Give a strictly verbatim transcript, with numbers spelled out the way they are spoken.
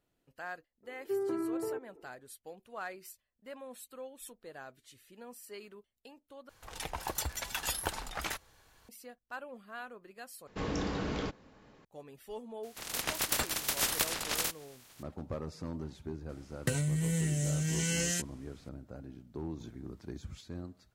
déficits orçamentários pontuais, demonstrou superávit financeiro em toda a para honrar obrigações, como informou o conselheiro Walter Albano. Na comparação das despesas realizadas com as autoridades, houve uma economia orçamentária de doze vírgula três por cento.